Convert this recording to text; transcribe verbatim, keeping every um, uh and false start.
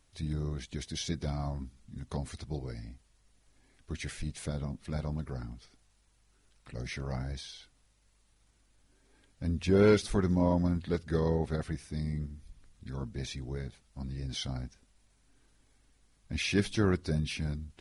to use just to sit down in a comfortable way. Put your feet flat on, flat on the ground. Close your eyes. And just for the moment, let go of everything you're busy with on the inside. And shift your attention